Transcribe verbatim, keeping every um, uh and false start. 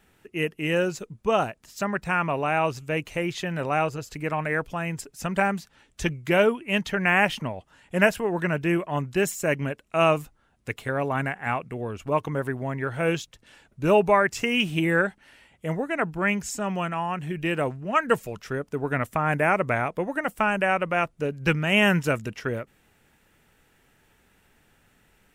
It is, but summertime allows vacation, allows us to get on airplanes, sometimes to go international. And that's what we're going to do on this segment of the Carolina Outdoors. Welcome, everyone. Your host, Bill Bartee here. And we're going to bring someone on who did a wonderful trip that we're going to find out about, but we're going to find out about the demands of the trip.